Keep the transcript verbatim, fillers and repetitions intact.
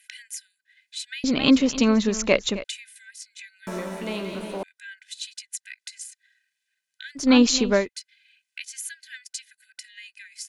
pencil. She made an interesting little sketch of two frightened young women fleeing before a band of cheat inspectors. Underneath she wrote, "It is sometimes difficult to lay ghosts